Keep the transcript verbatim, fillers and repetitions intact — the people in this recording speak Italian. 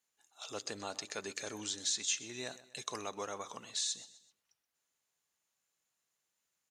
alla tematica dei Carusi in Sicilia e collaborava con essi.